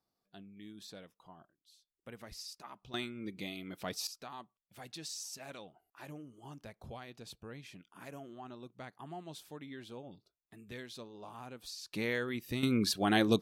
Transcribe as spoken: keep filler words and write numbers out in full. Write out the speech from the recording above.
a new set of cards. But if I stop playing the game, if I stop, if I just settle, I don't want that quiet desperation. I don't want to look back. I'm almost forty years old. And there's a lot of scary things when I look